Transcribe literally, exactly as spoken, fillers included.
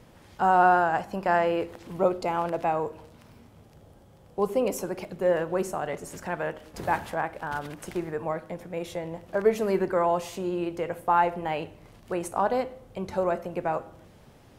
Uh, I think I wrote down about, well, the thing is, so the, the waist audit, this is kind of a, to backtrack, um, to give you a bit more information. Originally, the girl, she did a five-night waist audit. In total, I think about